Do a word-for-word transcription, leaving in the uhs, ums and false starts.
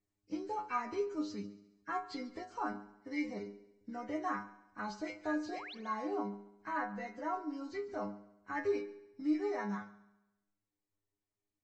ᱤᱧ ᱫᱚ ᱟᱹᱰᱤ ᱠᱩᱥᱤ ᱟᱨ ᱪᱤᱱᱛᱟᱹ ᱠᱷᱚᱱ ᱨᱤᱦᱟᱹᱭ ᱱᱚᱰᱮᱱᱟᱜ ᱟᱥᱮᱡ ᱛᱟᱥᱮᱡ ᱞᱟᱭᱚᱝ ᱟᱨ ᱵᱮᱠᱜᱨᱟᱣᱩᱱᱰ ᱢᱤউᱡᱤᱠ ᱫᱚ ᱟᱹᱰᱤ ᱱᱤᱨᱟᱹᱭᱟᱱᱟᱜ।